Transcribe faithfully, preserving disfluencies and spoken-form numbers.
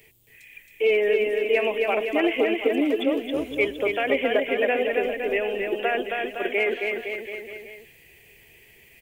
Eh, digamos, parciales es mucho, el total es en la primera vez que se ve un total, porque es...